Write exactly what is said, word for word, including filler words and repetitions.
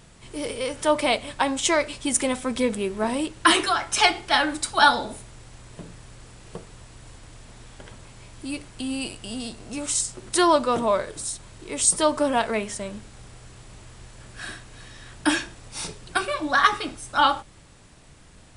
It's okay. I'm sure he's gonna forgive you, right? I got tenth out of twelve. You, you, you, you're still a good horse. You're still good at racing. I'm a laughing stock.